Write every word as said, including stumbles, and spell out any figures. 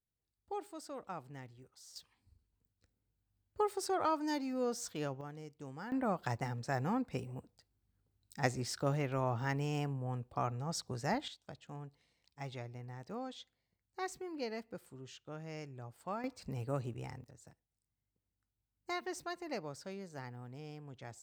پروفسور آوناریوس پروفسور آوناریوس خیابان دومن را قدم زنان پیمود. از ایستگاه راهن مونپارناس گذشت و چون عجله نداشت تصمیم گرفت به فروشگاه لافایت نگاهی بیاندازد. در قسمت لباس‌های زنانه